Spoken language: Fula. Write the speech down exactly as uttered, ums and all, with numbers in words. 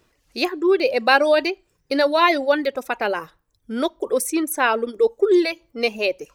yahdude e barode ina waawi wonde to fatala nokku ɗo Sine Saloum ɗo kulle nehete